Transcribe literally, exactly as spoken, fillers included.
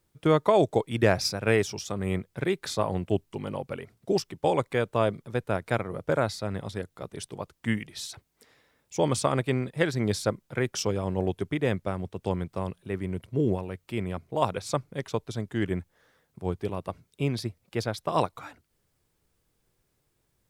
Työ Kauko-idässä reissussa, niin riksa on tuttu menopeli. Kuski polkee tai vetää kärryä perässään ja asiakkaat istuvat kyydissä. Suomessa ainakin Helsingissä riksoja on ollut jo pidempään, mutta toiminta on levinnyt muuallekin ja Lahdessa eksoottisen kyydin voi tilata ensi kesästä alkaen.